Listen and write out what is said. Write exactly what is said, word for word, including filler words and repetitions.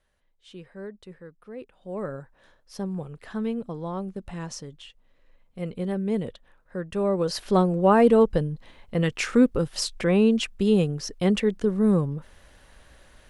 She heard to her great horror someone coming along the passage, and in a minute her door was flung wide open, and a troop of strange beings entered the room.